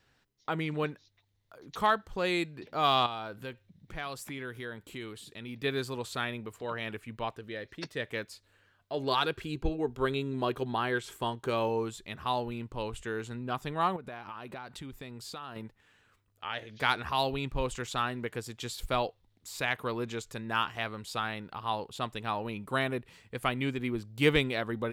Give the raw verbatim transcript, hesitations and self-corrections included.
I mean, when Carp played uh, the Palace Theater here in Cuse, and he did his little signing beforehand if you bought the V I P tickets, a lot of people were bringing Michael Myers Funkos and Halloween posters, and nothing wrong with that. I got two things signed. I had gotten a Halloween poster signed because it just felt sacrilegious to not have him sign a ho- something Halloween. Granted, if I knew that he was giving everybody